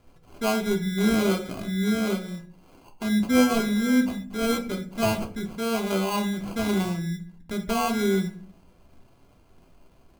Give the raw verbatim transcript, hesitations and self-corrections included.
started years and years, until I knew to break and cross before her on the sand. The body